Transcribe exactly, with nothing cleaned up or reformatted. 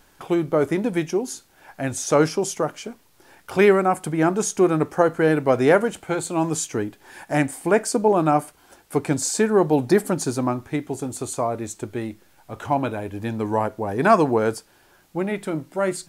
include both individuals and social structure, clear enough to be understood and appropriated by the average person on the street, and flexible enough for considerable differences among peoples and societies to be accommodated in the right way. In other words, we need to embrace